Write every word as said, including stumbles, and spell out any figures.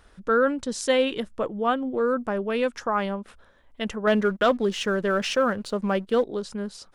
burned to say if but one word by way of triumph, and to render doubly sure their assurance of my guiltlessness.